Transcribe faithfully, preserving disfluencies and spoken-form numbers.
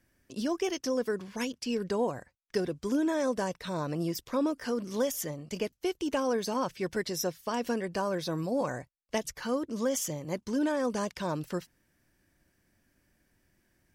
You'll get it delivered right to your door. Go to Blue Nile dot com and use promo code LISTEN to get fifty dollars off your purchase of five hundred dollars or more. That's code LISTEN at Blue Nile dot com for